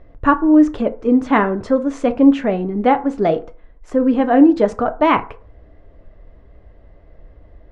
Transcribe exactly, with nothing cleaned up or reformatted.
Papa was kept in town till the second train, and that was late, so we have only just got back.